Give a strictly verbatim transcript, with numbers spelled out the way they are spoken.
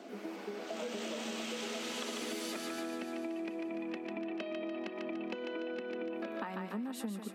Einen wunderschönen guten